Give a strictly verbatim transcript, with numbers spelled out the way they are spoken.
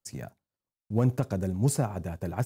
روسيا، وانتقد المساعدات العسكرية.